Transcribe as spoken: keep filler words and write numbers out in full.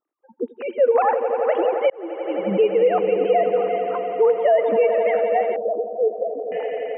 उसकी शुरुआत गिरवी ऑफ इंडिया जो है वो चर्च गेट में